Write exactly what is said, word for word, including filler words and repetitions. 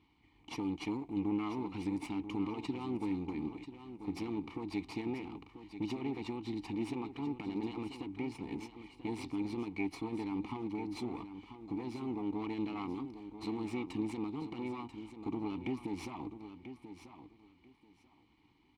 choncho undunawo kazikitsa thumba lachilangwengwe kudzera mu project ya MEAP ndi cholinga choti lithandize makampani amene amachita business ya zipangizo magetsi oyendera mphamvu ya dzuwa kupeza ngongole ya ndalama zomwe zithandize makampaniwa kutukula business zawo.